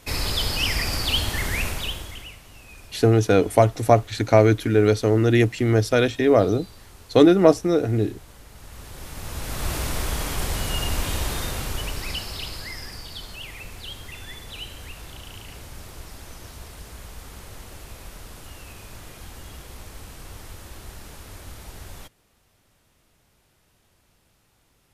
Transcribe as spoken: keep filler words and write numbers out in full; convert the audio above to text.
İşte mesela farklı farklı işte kahve türleri vesaire onları yapayım vesaire şeyi vardı. Sonra dedim aslında hani